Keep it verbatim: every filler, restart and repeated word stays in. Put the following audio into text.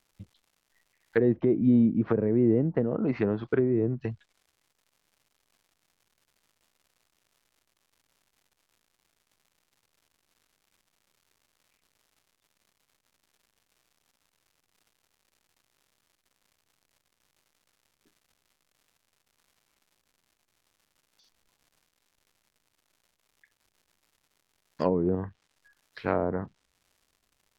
Pero es que, y, y fue re evidente, ¿no? Lo hicieron súper evidente. Obvio, claro.